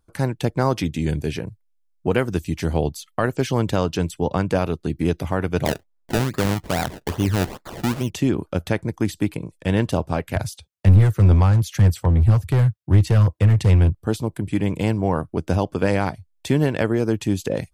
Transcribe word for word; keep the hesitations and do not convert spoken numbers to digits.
What kind of technology do you envision? Whatever the future holds, artificial intelligence will undoubtedly be at the heart of it all. Join Graham Platt as he hosts Season two of Technically Speaking, an Intel podcast, and hear from the minds transforming healthcare, retail, entertainment, personal computing, and more with the help of A I. Tune in every other Tuesday